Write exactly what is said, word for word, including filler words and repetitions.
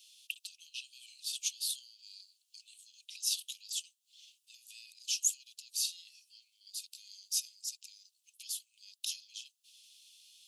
Tout à l'heure, j'avais vu une situation euh, au niveau de la circulation. Il y avait un chauffeur de taxi, et vraiment, c'était un- c'est un- c'était un- une personne euh, très âgée.